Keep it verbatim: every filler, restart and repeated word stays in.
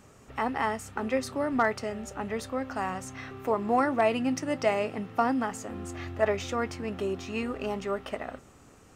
ms underscore martins underscore class for more writing into the day and fun lessons that are sure to engage you and your kiddos.